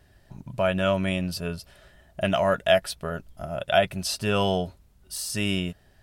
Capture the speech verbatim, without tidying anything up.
by no means is an art expert. Uh, I can still see